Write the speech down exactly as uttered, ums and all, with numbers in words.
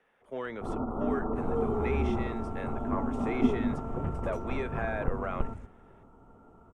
pouring of support and the donations and the conversations that we have had around